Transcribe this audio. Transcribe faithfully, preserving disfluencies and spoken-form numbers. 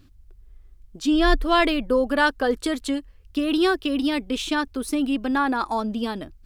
जि'यां थुआढ़े डोगरा कल्चर च केह्ड़ियां केह्ड़ियां डिशां तुसेंगी बनाना औंदियां न